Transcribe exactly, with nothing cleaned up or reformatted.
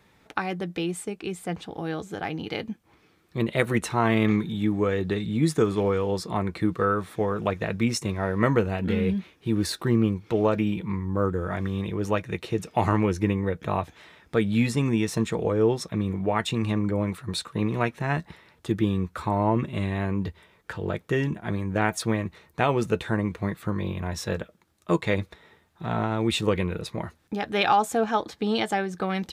I had the basic essential oils that I needed. And every time you would use those oils on Cooper for like that bee sting, I remember that day, mm-hmm. he was screaming bloody murder. I mean, it was like the kid's arm was getting ripped off. But using the essential oils, I mean, watching him going from screaming like that to being calm and collected, I mean, that's when, that was the turning point for me. And I said, okay, uh, we should look into this more. Yep, they also helped me as I was going